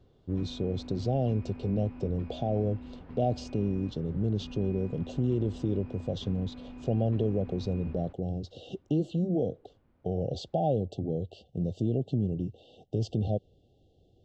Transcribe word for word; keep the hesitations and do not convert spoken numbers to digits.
resource designed to connect and empower backstage and administrative and creative theater professionals from underrepresented backgrounds. If you work or aspire to work in the theater community, this can help